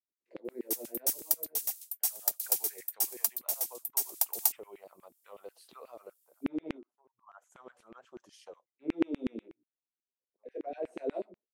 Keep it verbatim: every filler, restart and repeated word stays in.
كابوريا بقى يلا. آه كابوريا الكابوريا دي بقى برضه تقوم شويها ولا تسلقها ولا بتاع مع السمك المشوي تشوي. امم هتبقى اسهل.